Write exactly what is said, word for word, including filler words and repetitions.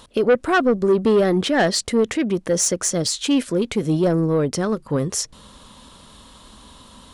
It would probably be unjust to attribute this success chiefly to the young lord's eloquence.